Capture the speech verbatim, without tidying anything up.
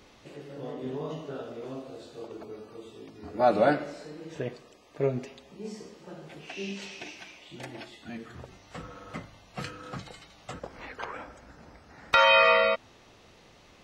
Ogni volta, ogni volta scopro qualcosa di più. Vado, eh? Sì, pronti. Ecco.